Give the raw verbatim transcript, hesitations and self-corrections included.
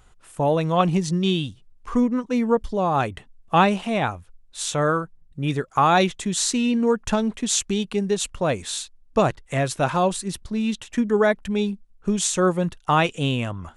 falling on his knee, prudently replied, "I have, sir, neither eyes to see nor tongue to speak in this place, but as the house is pleased to direct me, whose servant I am."